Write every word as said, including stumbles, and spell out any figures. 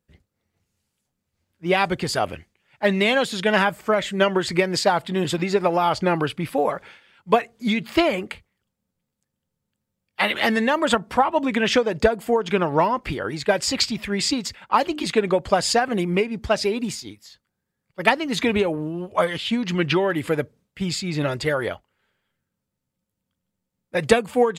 the Abacus oven. And Nanos is going to have fresh numbers again this afternoon. So these are the last numbers before. But you'd think, and, and the numbers are probably going to show that Doug Ford's going to romp here. He's got sixty-three seats. I think he's going to go plus seventy, maybe plus eighty seats. Like, I think there's going to be a, a huge majority for the P Cs in Ontario. That Doug Ford